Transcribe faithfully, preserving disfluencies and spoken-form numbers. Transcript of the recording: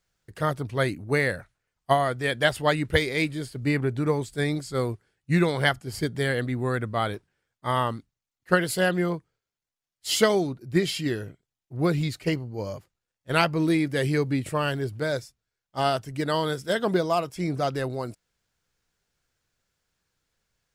to contemplate where. Or that that's why you pay agents to be able to do those things, so you don't have to sit there and be worried about it. Um, Curtis Samuel showed this year what he's capable of, and I believe that he'll be trying his best uh, to get on this. There are going to be a lot of teams out there wanting